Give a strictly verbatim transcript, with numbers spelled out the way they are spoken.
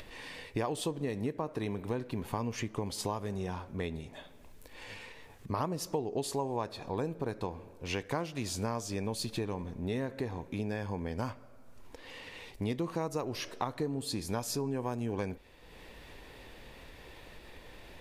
Ja osobne nepatrím k veľkým fanúšikom slávenia menín. Máme spolu oslavovať len preto, že každý z nás je nositeľom nejakého iného mena? Nedochádza už k akémusi znasilňovaniu len